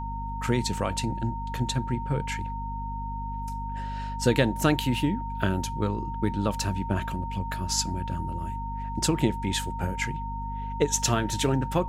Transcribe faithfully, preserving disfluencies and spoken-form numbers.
creative writing and contemporary poetry. So again, thank you, Hugh, and we'll, we'd love to have you back on the podcast somewhere down the line. And talking of beautiful poetry, it's time to join the podcast.